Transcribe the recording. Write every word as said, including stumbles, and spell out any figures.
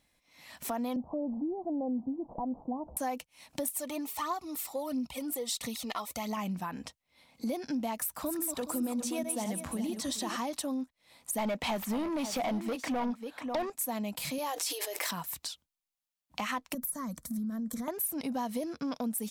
Von den pulsierenden Beats am Schlagzeug bis zu den farbenfrohen Pinselstrichen auf der Leinwand. Lindenbergs Kunst dokumentiert seine politische Haltung, seine persönliche Entwicklung und seine kreative Kraft. Er hat gezeigt, wie man Grenzen überwinden und sich